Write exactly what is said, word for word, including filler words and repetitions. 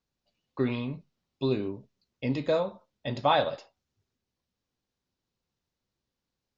green, blue, indigo, and violet.